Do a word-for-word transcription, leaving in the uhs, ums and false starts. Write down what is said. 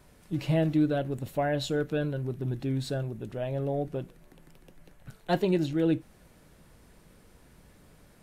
You can do that with the Fire Serpent and with the Medusa and with the Dragon Lord, but I think it is really